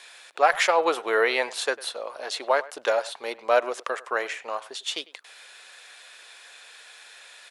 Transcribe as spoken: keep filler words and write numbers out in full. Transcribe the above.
Blackshaw was weary and said so, as he wiped the dust made mud with perspiration off his cheek.